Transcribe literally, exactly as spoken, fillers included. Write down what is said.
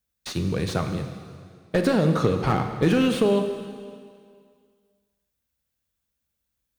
行为上面。哎，这很可怕。也就是说，